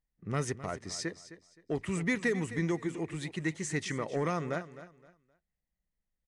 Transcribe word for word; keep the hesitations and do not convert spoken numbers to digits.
Nazi Partisi otuz bir Temmuz bin dokuz yüz otuz iki'deki seçime oranla